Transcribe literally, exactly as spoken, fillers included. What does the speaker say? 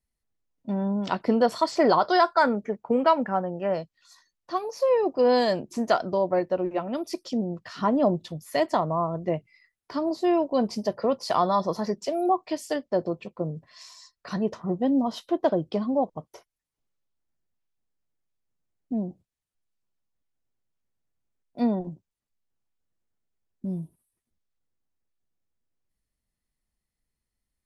음, 아, 근데 사실 나도 약간 그 공감 가는 게, 탕수육은 진짜 너 말대로 양념치킨 간이 엄청 세잖아. 근데 탕수육은 진짜 그렇지 않아서 사실 찍먹했을 때도 조금 간이 덜 뱄나 싶을 때가 있긴 한 것 같아. 응, 응, 응.